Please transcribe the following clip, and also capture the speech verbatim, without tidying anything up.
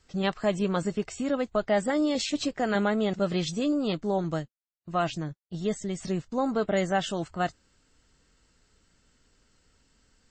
Необходимо зафиксировать показания счетчика на момент повреждения пломбы. Важно, если срыв пломбы произошел в квартире,